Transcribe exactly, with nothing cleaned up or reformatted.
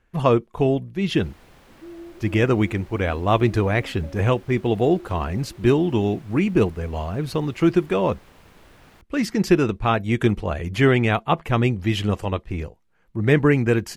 of hope called Vision. Together we can put our love into action to help people of all kinds build or rebuild their lives on the truth of God. Please consider the part you can play during our upcoming Vision-a-thon appeal, remembering that it's